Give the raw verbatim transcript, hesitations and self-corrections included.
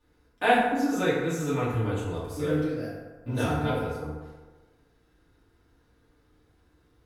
Eh, this is like this is an unconventional episode. We don't do that. No, not this one.